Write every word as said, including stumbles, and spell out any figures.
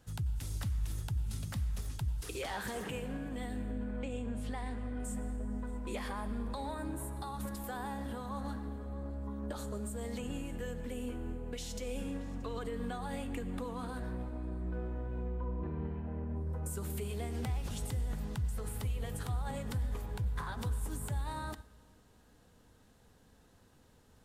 Jahre gingen im Flamms, wir haben uns oft verloren, doch unsere Liebe blieb bestehen, wurde neu geboren. So viele Nächte, so viele Träume haben uns zusammen